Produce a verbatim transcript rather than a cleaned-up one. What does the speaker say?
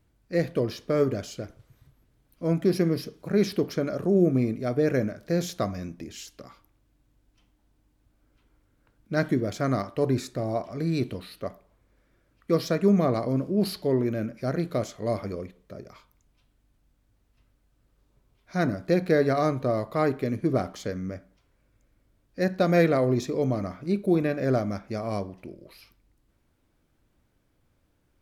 Ehtoollispöydässä on kysymys Kristuksen ruumiin ja veren testamentista. Näkyvä sana todistaa liitosta, jossa Jumala on uskollinen ja rikas lahjoittaja. Hän tekee ja antaa kaiken hyväksemme, että meillä olisi omana ikuinen elämä ja autuus.